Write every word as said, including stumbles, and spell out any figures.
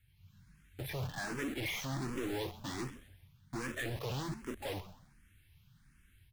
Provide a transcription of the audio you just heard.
If you have an issue in the workplace, you are encouraged to call.